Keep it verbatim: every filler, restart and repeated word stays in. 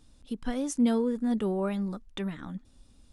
He put his nose in the door and looked around.